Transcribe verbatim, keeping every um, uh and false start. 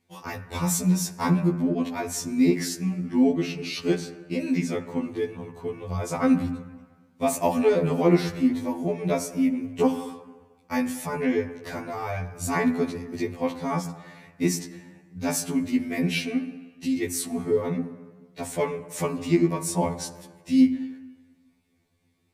ein passendes Angebot als nächsten logischen Schritt in dieser Kundinnen- und Kundenreise anbieten. Was auch eine, eine Rolle spielt, warum das eben doch ein Funnel-Kanal sein könnte mit dem Podcast, ist, dass du die Menschen, die dir zuhören, davon von dir überzeugst. Die